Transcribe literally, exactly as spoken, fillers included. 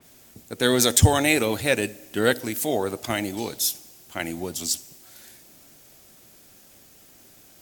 that there was a tornado headed directly for the Piney Woods. Piney Woods was